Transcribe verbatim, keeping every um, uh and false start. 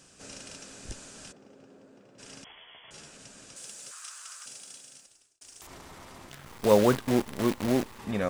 Well, we'll, we'll, we'll, we'll you know,